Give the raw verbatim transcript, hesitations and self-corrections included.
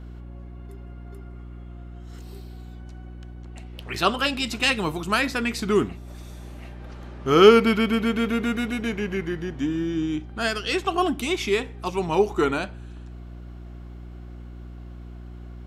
Ik zal nog een keertje kijken, maar volgens mij is daar niks te doen. Nou ja, er is nog wel een kistje. Als we omhoog kunnen.